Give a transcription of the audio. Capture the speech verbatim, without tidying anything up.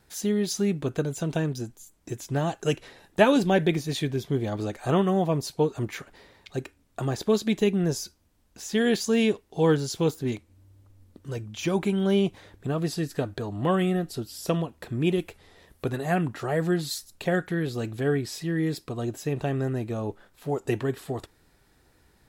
seriously, but then it, sometimes it's it's not. Like, that was my biggest issue with this movie. I was like, I don't know if I'm supposed, I'm tr- like, am I supposed to be taking this seriously, or is it supposed to be, like, jokingly? I mean, obviously it's got Bill Murray in it, so it's somewhat comedic, but then Adam Driver's character is, like, very serious, but, like, at the same time, then they go, fourth, they break fourth.